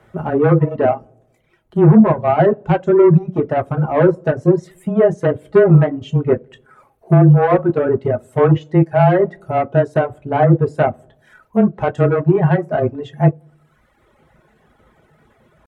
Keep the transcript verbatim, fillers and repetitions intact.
Na ja, wieder. Die Humoralpathologie geht davon aus, dass es vier Säfte im Menschen gibt. Humor bedeutet ja Feuchtigkeit, Körpersaft, Leibessaft. Und Pathologie heißt eigentlich